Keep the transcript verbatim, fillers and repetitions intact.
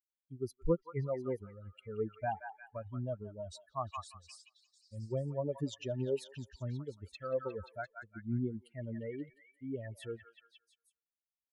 He was put in a litter and carried back, but he never lost consciousness. And when one of his generals complained of the terrible effect of the Union cannonade, he answered,